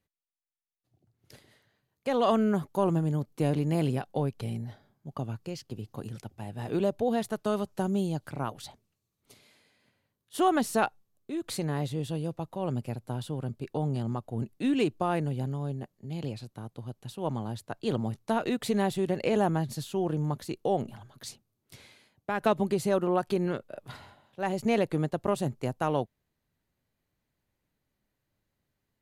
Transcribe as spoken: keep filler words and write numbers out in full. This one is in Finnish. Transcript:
Kello on kolme minuuttia yli neljä, oikein mukavaa keskiviikkoiltapäivää. Yle Puheesta toivottaa Mia Krause. Suomessa yksinäisyys on jopa kolme kertaa suurempi ongelma kuin ylipaino ja noin neljäsataatuhatta suomalaista ilmoittaa yksinäisyyden elämänsä suurimmaksi ongelmaksi. Pääkaupunkiseudullakin lähes neljäkymmentä prosenttia talou-